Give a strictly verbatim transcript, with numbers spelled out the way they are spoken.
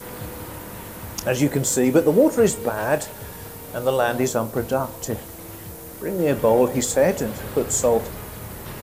as you can see, but the water is bad and the land is unproductive. Bring me a bowl, he said, and put salt